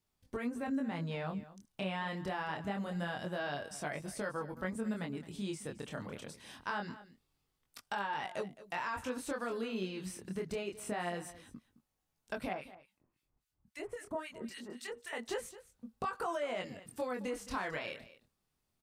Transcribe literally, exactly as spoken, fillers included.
brings them the menu, and uh, then when the, the, sorry, the server brings them the menu, he said the term waitress. Um, uh, after the server leaves, the date says, okay, this is going to, just, uh, just buckle in for this tirade.